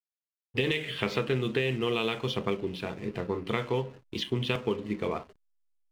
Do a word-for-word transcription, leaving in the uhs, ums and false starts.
Denek jasaten dute nol halako zapalkuntza eta kontrako hizkuntza politika bat.